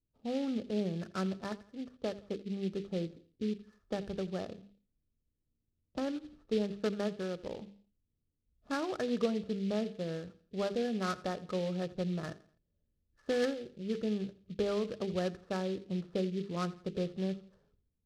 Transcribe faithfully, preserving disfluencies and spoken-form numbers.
hone in on the action steps that you need to take each step of the way. M stands for measurable. How are you going to measure whether or not that goal has been met? Sure, you can build a website and say you've launched a business,